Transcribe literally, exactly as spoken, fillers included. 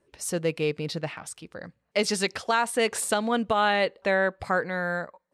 so they gave me to the housekeeper. It's just a classic. Someone bought their partner